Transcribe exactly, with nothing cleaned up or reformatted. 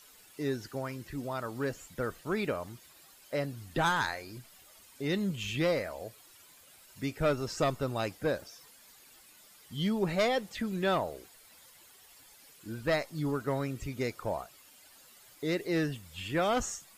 is going to want to risk their freedom and die in jail because of something like this. You had to know that you were going to get caught. It is just